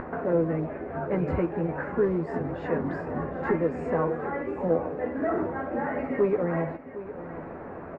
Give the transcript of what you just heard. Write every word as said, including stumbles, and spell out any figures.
clothing and taking cruise ships to the South Pole. We are in a